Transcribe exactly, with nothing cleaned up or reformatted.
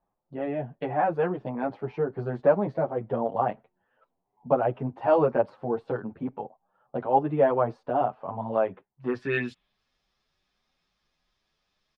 Yeah, yeah. It has everything, that's for sure. Because there's definitely stuff I don't like, but I can tell that that's for certain people. Like all the D I Y stuff, I'm all like, this is